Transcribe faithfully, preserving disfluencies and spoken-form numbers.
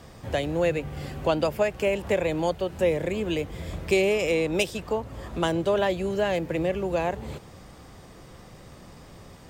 Cuando fue aquel terremoto terrible que eh, México mandó la ayuda en primer lugar.